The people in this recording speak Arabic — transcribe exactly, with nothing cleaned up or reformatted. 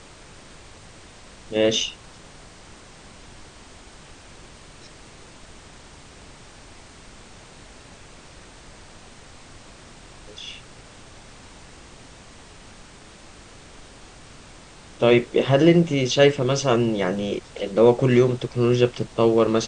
ماشي. ماشي. طيب هل انت شايفة مثلا يعني اللي هو كل يوم التكنولوجيا بتتطور مثلا